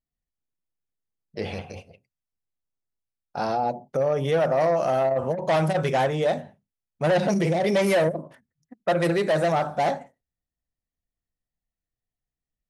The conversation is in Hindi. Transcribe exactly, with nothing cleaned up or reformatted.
आ, तो ये बताओ, आ, वो कौन सा भिखारी है? मतलब भिखारी नहीं है वो, पर फिर भी पैसे मांगता है।